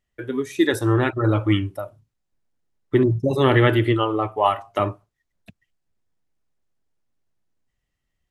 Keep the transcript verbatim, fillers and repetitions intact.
che deve uscire se non erro è la quinta. Quindi già sono arrivati fino alla quarta.